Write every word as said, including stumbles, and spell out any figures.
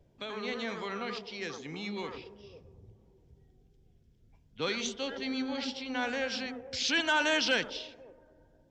Pełnieniem wolności jest miłość. Do istoty miłości należy przynależeć.